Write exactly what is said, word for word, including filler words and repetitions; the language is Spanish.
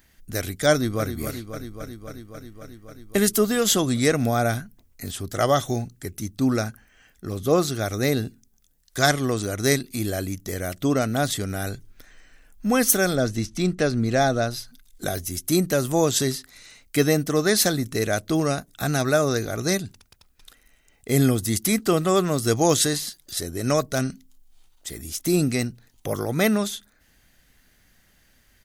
de Ricardo Ibarbier. El estudioso Guillermo Ara, en su trabajo que titula Los dos Gardel, Carlos Gardel y la literatura nacional, muestran las distintas miradas, las distintas voces que dentro de esa literatura han hablado de Gardel. En los distintos tonos de voces se denotan, se distinguen, por lo menos,